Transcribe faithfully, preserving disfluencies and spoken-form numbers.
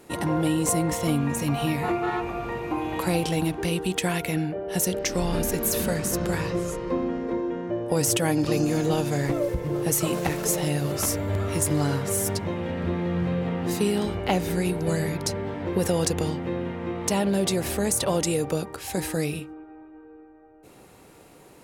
Amazing things in here. Cradling a baby dragon as it draws its first breath. Or strangling your lover as he exhales his last. Feel every word with Audible. Download your first audiobook for free.